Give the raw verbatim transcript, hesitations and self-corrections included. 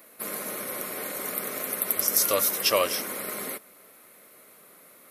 as it starts to charge.